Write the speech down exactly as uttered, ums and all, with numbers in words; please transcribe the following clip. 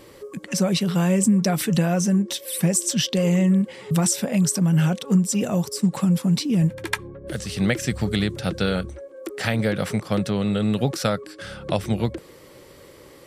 solche Reisen dafür da sind, festzustellen, was für Ängste man hat und sie auch zu konfrontieren. Als ich in Mexiko gelebt hatte, kein Geld auf dem Konto und einen Rucksack auf dem Rücken.